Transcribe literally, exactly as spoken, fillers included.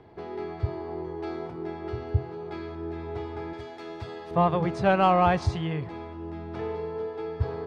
Father, we turn our eyes to you.